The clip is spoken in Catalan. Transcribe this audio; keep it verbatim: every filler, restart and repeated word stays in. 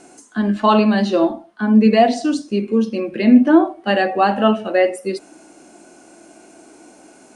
en foli major, amb diversos tipus d'impremta per a quatre alfabets distints.